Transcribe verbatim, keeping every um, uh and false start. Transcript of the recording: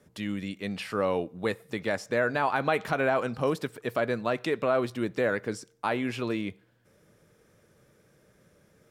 do the intro with the guest there. Now, I might cut it out in post if, if I didn't like it, but I always do it there because I usually